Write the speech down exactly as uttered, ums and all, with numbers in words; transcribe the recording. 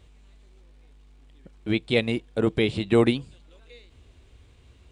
विकी आणि रुपेशची जोडी.